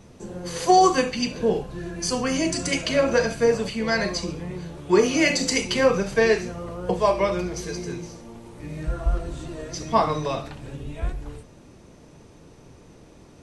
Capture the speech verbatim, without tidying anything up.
For the people. So we're here to take care of the affairs of humanity. We're here to take care of the affairs of our brothers and sisters. SubhanAllah.